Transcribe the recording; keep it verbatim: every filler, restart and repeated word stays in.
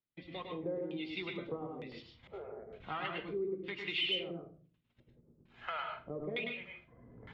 fucking dirty and you see what the problem is. Alright, we can fix this shit up. Okay?